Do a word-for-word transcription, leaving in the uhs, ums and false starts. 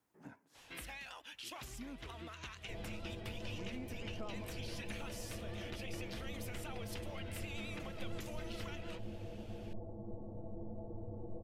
Trust me, I'm my I N D E P E N D E N T shit hustling. Chasing dreams since I was fourteen with the four track.